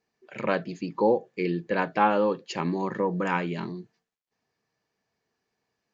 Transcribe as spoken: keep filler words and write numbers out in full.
Ratificó el Tratado Chamorro-Bryan.